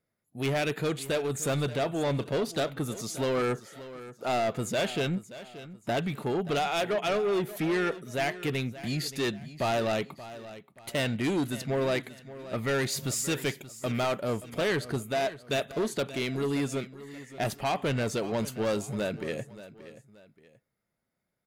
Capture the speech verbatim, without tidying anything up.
We had a coach that would send the double on the post up because it's a slower uh, possession. That'd be cool, but I, I don't. I don't really fear Zach getting beasted by like ten dudes. It's more like a very specific amount of players because that that post up game really isn't as poppin' as it once was in the N B A.